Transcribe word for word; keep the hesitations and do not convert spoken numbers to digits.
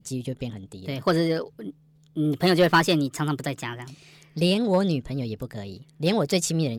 几率就变很低了。对，或者是你朋友就会发现你常常不在家这样。连我女朋友也不可以，连我最亲密的人